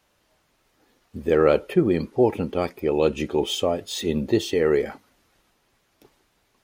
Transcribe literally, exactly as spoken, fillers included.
There are two important archaeological sites in this area.